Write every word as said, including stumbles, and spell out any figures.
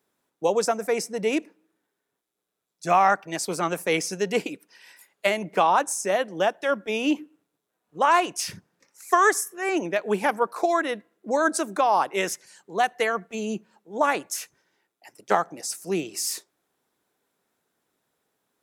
What was on the face of the deep? Darkness was on the face of the deep. And God said, let there be light. First thing that we have recorded words of God is, let there be light. And the darkness flees.